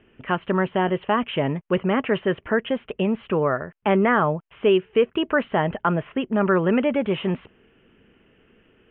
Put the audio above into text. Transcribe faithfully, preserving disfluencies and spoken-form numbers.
customer satisfaction with mattresses purchased in-store. And now, save fifty percent on the Sleep Number limited edition